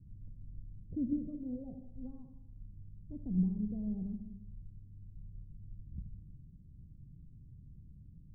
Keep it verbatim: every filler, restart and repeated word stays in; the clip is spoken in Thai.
พี่ๆก็รู้แหละว่าก็สันดานแกนะ